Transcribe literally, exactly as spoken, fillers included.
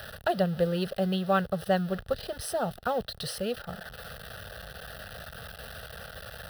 I don't believe any one of them would put himself out to save her.